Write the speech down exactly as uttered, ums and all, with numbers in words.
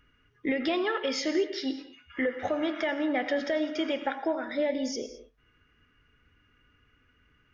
Le gagnant est celui qui, le premier, termine la totalité des parcours à réaliser.